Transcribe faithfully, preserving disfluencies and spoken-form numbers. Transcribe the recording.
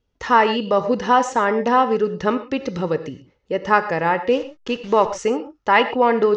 Thai बहुधा साण्डा विरुद्धं pit भवति, यथा कराटे, किकबॉक्सिंग, ताएक्वॉन्डो